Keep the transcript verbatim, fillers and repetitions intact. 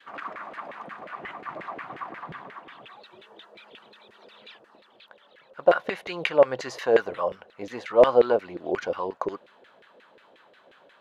About fifteen kilometres further on is this rather lovely waterhole called